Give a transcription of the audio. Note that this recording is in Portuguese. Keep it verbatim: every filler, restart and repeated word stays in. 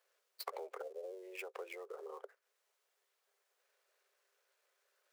Só comprar e já pode jogar na hora.